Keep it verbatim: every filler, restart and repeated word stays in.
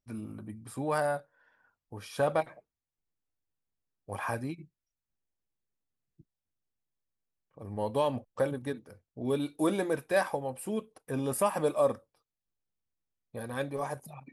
اللي بيكبسوها والشبك والحديد. الموضوع مكلف جدا، وال... واللي مرتاح ومبسوط اللي صاحب الارض. يعني عندي واحد صاحبي